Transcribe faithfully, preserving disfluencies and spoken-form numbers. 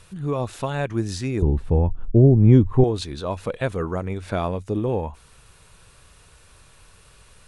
who are fired with zeal for all new causes are forever running afoul of the law.